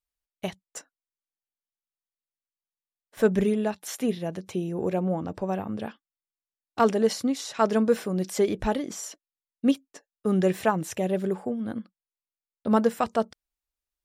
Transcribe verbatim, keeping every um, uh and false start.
ett. Förbryllat stirrade Theo och Ramona på varandra. Alldeles nyss hade de befunnit sig i Paris, mitt under franska revolutionen. De hade fattat